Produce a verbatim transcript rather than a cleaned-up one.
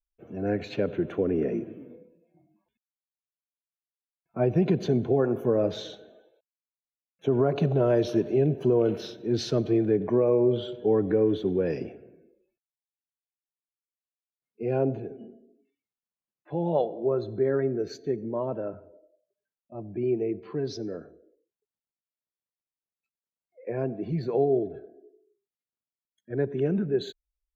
in Acts chapter twenty-eight. I think it's important for us to recognize that influence is something that grows or goes away. And Paul was bearing the stigmata of being a prisoner. And he's old. And at the end of this